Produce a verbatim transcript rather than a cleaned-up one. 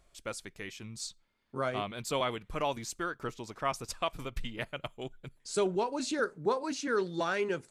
specifications. Right. Um, and so I would put all these spirit crystals across the top of the piano. So what was your what was your line of